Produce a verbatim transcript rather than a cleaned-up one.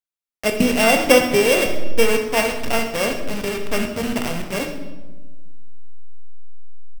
At the end of this, they will test others and they will continue